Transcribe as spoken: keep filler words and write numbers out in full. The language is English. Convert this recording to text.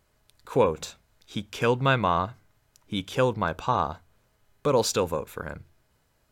Quote, he killed my ma, he killed my pa, but I'll still vote for him.